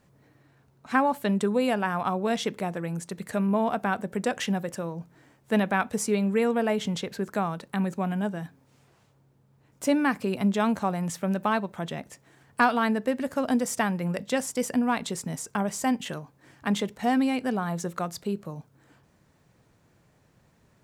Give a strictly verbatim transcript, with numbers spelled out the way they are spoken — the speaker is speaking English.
How often do we allow our worship gatherings to become more about the production of it all than about pursuing real relationships with God and with one another? Tim Mackie and John Collins from the Bible Project outline the biblical understanding that justice and righteousness are essential and should permeate the lives of God's people.